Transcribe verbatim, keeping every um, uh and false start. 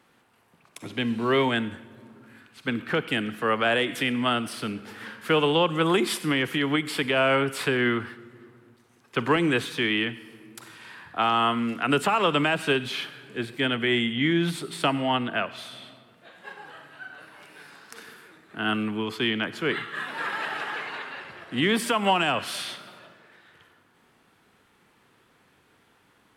It's been brewing. It's been cooking for about eighteen months, and I feel the Lord released me a few weeks ago to, to bring this to you. Um, and the title of the message is going to be Use Someone Else. And we'll see you next week. Use someone else.